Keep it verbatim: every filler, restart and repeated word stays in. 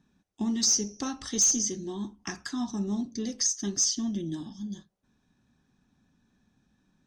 On ne sait pas précisément à quand remonte l'extinction du Norne.